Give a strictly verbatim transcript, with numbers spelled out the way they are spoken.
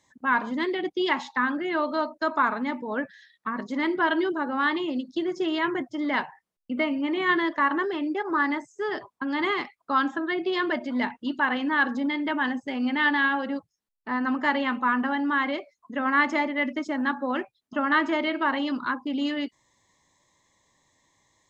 അപ്പൊ അർജുനന്റെ അടുത്ത് ഈ അഷ്ടാംഗ യോഗം ഒക്കെ പറഞ്ഞപ്പോൾ അർജുനൻ പറഞ്ഞു, ഭഗവാനെ എനിക്കിത് ചെയ്യാൻ പറ്റില്ല, ഇതെങ്ങനെയാണ്? കാരണം എന്റെ മനസ്സ് അങ്ങനെ കോൺസെൻട്രേറ്റ് ചെയ്യാൻ പറ്റില്ല. ഈ പറയുന്ന അർജുനന്റെ മനസ്സ് എങ്ങനെയാണ് ആ ഒരു നമുക്കറിയാം, പാണ്ഡവന്മാര് ദ്രോണാചാര്യരുടെ അടുത്ത് ചെന്നപ്പോൾ ദ്രോണാചാര്യർ പറയും ആ കിളി